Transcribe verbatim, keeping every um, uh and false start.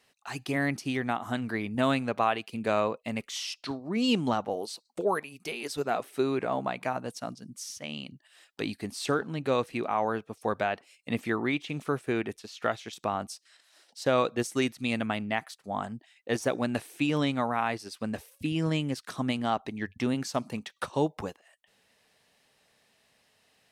I guarantee you're not hungry, knowing the body can go in extreme levels, forty days without food. Oh my God, that sounds insane. But you can certainly go a few hours before bed. And if you're reaching for food, it's a stress response. So this leads me into my next one, is that when the feeling arises, when the feeling is coming up and you're doing something to cope with it,